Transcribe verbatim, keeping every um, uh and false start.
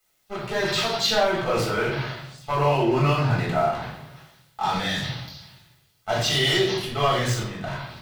함께 처치할 것을 서로 의논하니라. 아멘. 같이 기도하겠습니다.